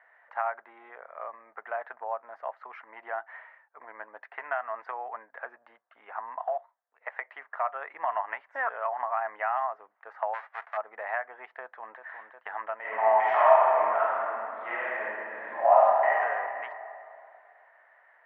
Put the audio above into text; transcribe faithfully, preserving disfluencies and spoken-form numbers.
Tage, die ähm, begleitet worden ist auf Social Media, irgendwie mit, mit Kindern und so. Und also die, die haben auch effektiv gerade immer noch nichts, ja. äh, auch nach einem Jahr. Also das Haus wird gerade wieder hergerichtet und, und die haben dann eben auch hier im Ort